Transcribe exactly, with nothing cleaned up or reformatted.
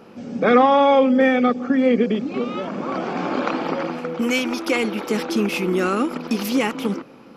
that all men are created equal. Né Michael Luther King junior, il vit à Atlanta.